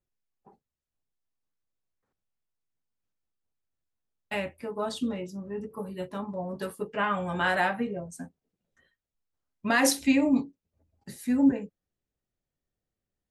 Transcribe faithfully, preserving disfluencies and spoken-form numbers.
É, porque eu gosto mesmo, viu, de corrida é tão bom. Então eu fui para uma maravilhosa. Mas filme, filme,